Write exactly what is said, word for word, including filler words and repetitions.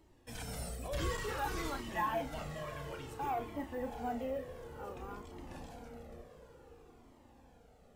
Everyone died. One more than what he's oh, except for this one dude. Oh, wow.